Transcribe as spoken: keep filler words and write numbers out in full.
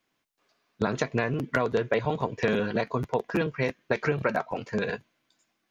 หลังจากนั้นเราเดินไปห้องของเธอและค้นพบเครื่องเพชรและเครื่องประดับของเธอ